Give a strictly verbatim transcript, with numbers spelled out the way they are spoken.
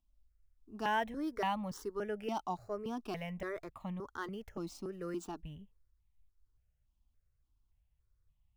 গা ধুই গা মচিবলগীয়া অসমীয়া কেলেণ্ডাৰ এখনো আনি থৈছো লৈ যাবি